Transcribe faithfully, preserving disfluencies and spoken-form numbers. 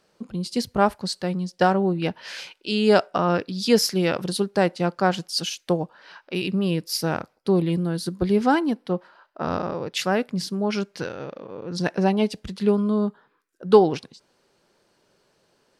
принести справку о состоянии здоровья. И э, если в результате окажется, что имеется то или иное заболевание, то э, человек не сможет э, занять определенную должность.